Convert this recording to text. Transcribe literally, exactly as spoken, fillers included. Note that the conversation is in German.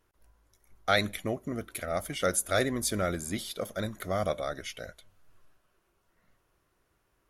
Ein Knoten wird grafisch als dreidimensionale Sicht auf einen Quader dargestellt.